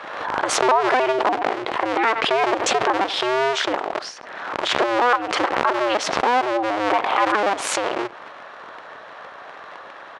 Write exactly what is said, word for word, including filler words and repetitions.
A small grating opened, and there appeared the tip of a huge nose, which belonged to the ugliest old woman that ever was seen.